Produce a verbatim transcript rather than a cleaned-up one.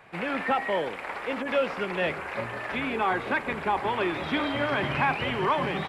New couple. Introduce them, Nick. Gene, our second couple is Junior and Kathy Ronan.